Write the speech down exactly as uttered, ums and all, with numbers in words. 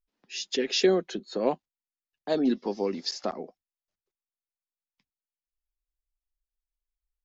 Ściekł się, czy co? Emil powoli wstał.